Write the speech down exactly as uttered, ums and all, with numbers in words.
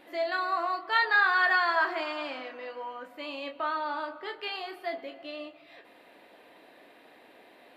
दिलों का नारा है मैं वो से पाक के सदके